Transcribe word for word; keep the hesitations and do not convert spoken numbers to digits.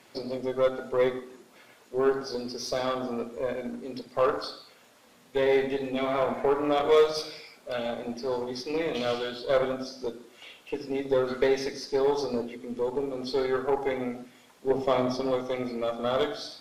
Sometimes they go out to break words into sounds and, and into parts. They didn't know how important that was uh, until recently, and now there's evidence that kids need those basic skills and that you can build them, and so you're hoping we'll find similar things in mathematics.